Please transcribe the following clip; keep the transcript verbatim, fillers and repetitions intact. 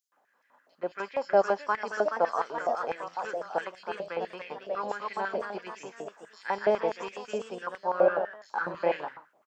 The project covers multiple sub-outlets and includes collective branding and promotional activities under the Safety Singapore umbrella.